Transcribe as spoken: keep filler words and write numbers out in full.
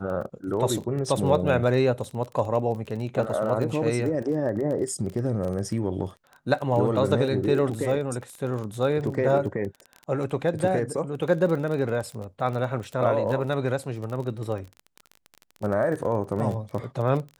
آه، اللي هو تص... بيكون تصميمات اسمه. معماريه، تصميمات كهرباء وميكانيكا، انا انا تصميمات عارفها بس ليها انشائيه. ليها ليها اسم كده انا ناسيه والله. لا، ما اللي هو هو انت قصدك المعماري الانتيريور ديزاين الاوتوكاد. والاكستيريور ديزاين اوتوكاد ده. اوتوكاد الاوتوكاد ده اوتوكاد صح. الاوتوكاد ده برنامج الرسم بتاعنا اللي احنا اه بنشتغل عليه، ده اه برنامج الرسم مش برنامج الديزاين. ما انا عارف اه تمام اه صح. تمام.